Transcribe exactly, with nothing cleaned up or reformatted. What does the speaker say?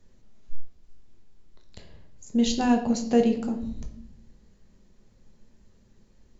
смешная коста рика